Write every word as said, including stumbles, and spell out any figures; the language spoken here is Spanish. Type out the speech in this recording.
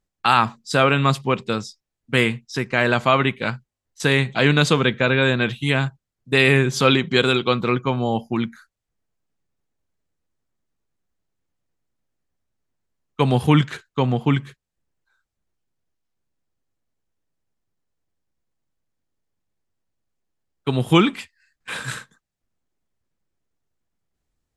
A. Se abren más puertas. B. Se cae la fábrica. C. Hay una sobrecarga de energía. D. Sully pierde el control como Hulk. Como Hulk, como Hulk. Como Hulk.